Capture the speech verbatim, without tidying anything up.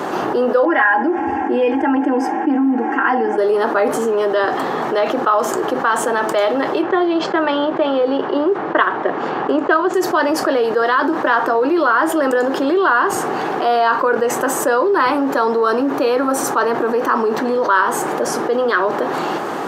em dourado, e ele também tem uns pirunducalhos ali na partezinha da, né, que, passa, que passa na perna, e a gente também tem ele em prata. Então vocês podem escolher dourado, prata ou lilás, lembrando que lilás é a cor da estação, né, então do ano inteiro vocês podem aproveitar muito lilás, que tá super em alta.